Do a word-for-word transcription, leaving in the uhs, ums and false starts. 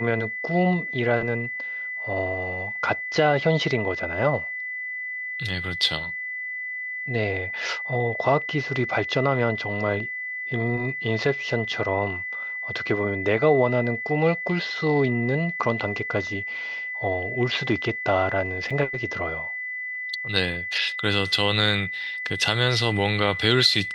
보면은 꿈이라는 어, 가짜 현실인 거잖아요. 네, 그렇죠. 네, 어, 과학기술이 발전하면 정말 인, 인셉션처럼 어떻게 보면 내가 원하는 꿈을 꿀 수 있는 그런 단계까지 어, 올 수도 있겠다라는 생각이 들어요. 네. 그래서 저는 그 자면서 뭔가 배울 수